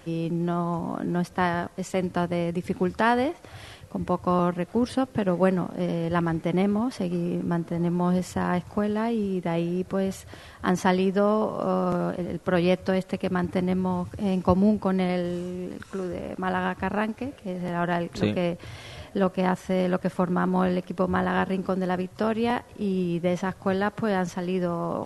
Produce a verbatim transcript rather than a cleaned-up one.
y no, no está exenta de dificultades, con pocos recursos, pero bueno, eh, la mantenemos, segui, mantenemos esa escuela y de ahí pues han salido uh, el proyecto este que mantenemos en común con el, el Club de Málaga Carranque, que es ahora el club sí. que lo que hace, lo que formamos el equipo Málaga Rincón de la Victoria, y de esa escuela pues han salido